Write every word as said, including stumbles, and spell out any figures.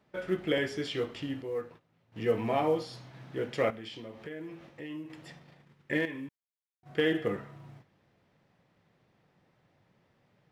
That replaces your keyboard, your mouse, your traditional pen, ink, and paper.